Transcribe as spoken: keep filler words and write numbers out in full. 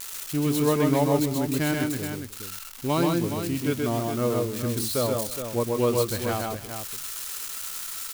He was running almost mechanically. Blindly, he did not know himself what was to happen.